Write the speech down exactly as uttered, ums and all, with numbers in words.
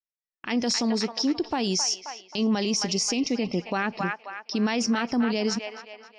Ainda somos o quinto país, em uma lista de cento e oitenta e quatro, que mais mata mulheres no mundo.